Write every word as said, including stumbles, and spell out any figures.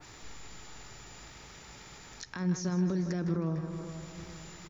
Ансамбль Добро.